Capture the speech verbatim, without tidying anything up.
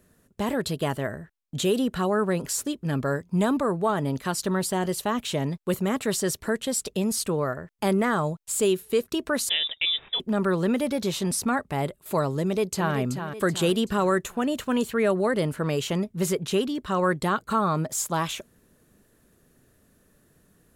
better together. J D Power ranks Sleep Number number one in customer satisfaction with mattresses purchased in-store. And now, save fifty percent Sleep Number limited edition smart bed for a limited time. Limited time. For J D Power twenty twenty-three award information, visit j d power dot com slash